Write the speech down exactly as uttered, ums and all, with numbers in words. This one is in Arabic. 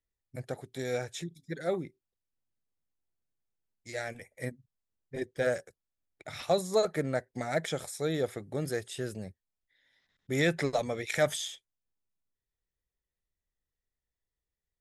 انت كنت هتشيل كتير قوي. يعني انت انت حظك انك معاك شخصية في الجون زي تشيزني، بيطلع ما بيخافش.